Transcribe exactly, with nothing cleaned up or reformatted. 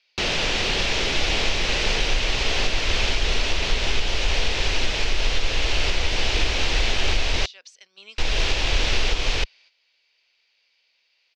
And meaningful